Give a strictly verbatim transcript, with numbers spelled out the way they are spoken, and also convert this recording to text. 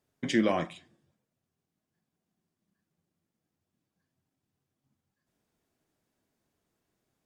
Would you like?